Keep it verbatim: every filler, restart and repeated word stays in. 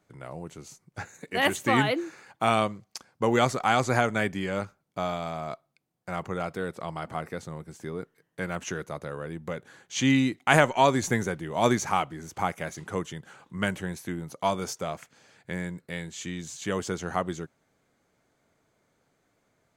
know, which is interesting. That's fun. Um, but we also, I also have an idea, uh, and I'll put it out there. It's on my podcast, so no one can steal it. And I'm sure it's out there already. But she, I have all these things I do, all these hobbies, this podcasting, coaching, mentoring students, all this stuff. And and she's she always says her hobbies are